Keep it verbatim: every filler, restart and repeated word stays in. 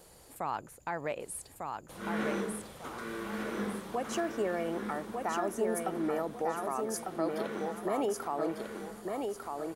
Frogs are raised. Frogs are raised. What you're hearing are what thousands hearing of male bullfrogs croaking, many calling, many calling.